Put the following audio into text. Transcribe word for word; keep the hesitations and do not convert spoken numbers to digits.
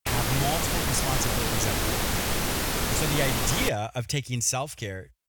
have multiple responsibilities at work. So the idea of taking self-care